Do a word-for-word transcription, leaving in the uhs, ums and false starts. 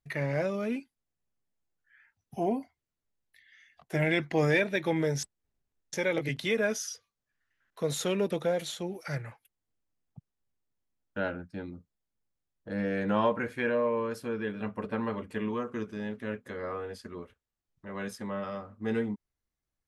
cagado ahí. O tener el poder de convencer a lo que quieras con solo tocar su ano. Claro, entiendo. Eh, no, prefiero eso de teletransportarme a cualquier lugar, pero tener que haber cagado en ese lugar. Me parece más, menos